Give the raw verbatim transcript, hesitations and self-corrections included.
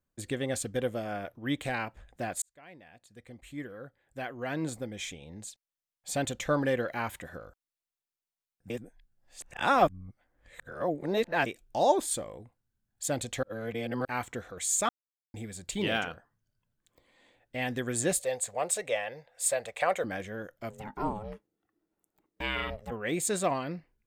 is giving us a bit of a recap that Skynet, the computer that runs the machines, sent a Terminator after her. They also sent a Terminator after her son when he was a teenager. Yeah. And the Resistance, once again, sent a countermeasure of their own. And the race is on.